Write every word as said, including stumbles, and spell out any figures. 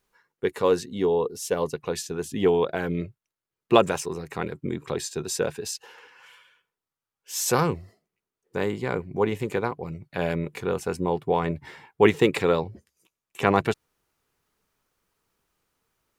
because your cells are close to this, your um, blood vessels are kind of move closer to the surface. So there you go. What do you think of that one? Um, Khalil says mulled wine. What do you think, Khalil? Can I put